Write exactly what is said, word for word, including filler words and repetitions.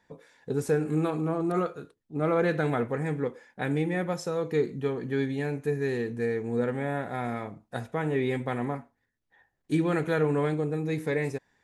Entonces, no, no, no lo, no lo vería tan mal. Por ejemplo, a mí me ha pasado que yo, yo vivía antes de, de mudarme a, a- a España, vivía en Panamá. Y bueno, claro, uno va encontrando diferencias.